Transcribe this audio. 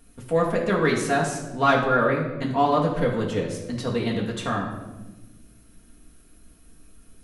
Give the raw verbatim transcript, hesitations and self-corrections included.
forfeit their recess, library, and all other privileges until the end of the term.